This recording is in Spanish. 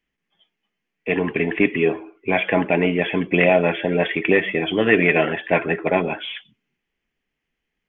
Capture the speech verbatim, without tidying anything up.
En un principio, las campanillas empleadas en las iglesias no debieron estar decoradas.